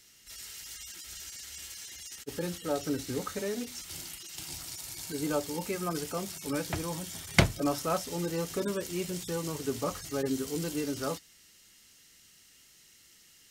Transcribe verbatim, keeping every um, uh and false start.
De printplaten is nu ook gereinigd. Dus die laten we ook even langs de kant om uit te drogen. En als laatste onderdeel kunnen we eventueel nog de bak waarin de onderdelen zelf